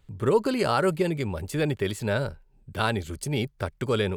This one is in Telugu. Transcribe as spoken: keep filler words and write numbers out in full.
బ్రోకలీ ఆరోగ్యానికి మంచిదని తెలిసినా దాని రుచిని తట్టుకోలేను.